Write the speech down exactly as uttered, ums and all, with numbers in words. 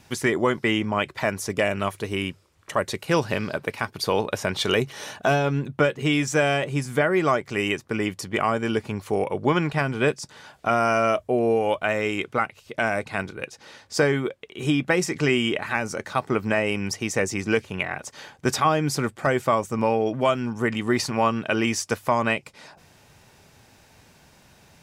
Obviously, it won't be Mike Pence again after he tried to kill him at the Capitol, essentially. Um, but he's uh, he's very likely, it's believed, to be either looking for a woman candidate uh, or a black uh, candidate. So he basically has a couple of names he says he's looking at. The Times sort of profiles them all. One really recent one, Elise Stefanik,